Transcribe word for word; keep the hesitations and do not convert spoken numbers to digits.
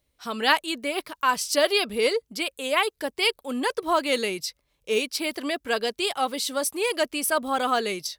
हमरा ई देखि आश्चर्य भेल जे एआई कतेक उन्नत भऽ गेल अछि। एहि क्षेत्रमे प्रगति अविश्वसनीय गतिसँ भऽ रहल अछि।